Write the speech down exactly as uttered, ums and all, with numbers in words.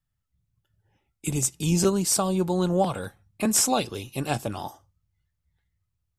It is easily soluble in water and slightly in ethanol.